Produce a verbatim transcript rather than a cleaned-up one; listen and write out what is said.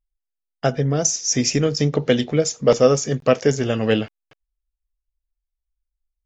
Además, se hicieron cinco películas basadas en partes de la novela.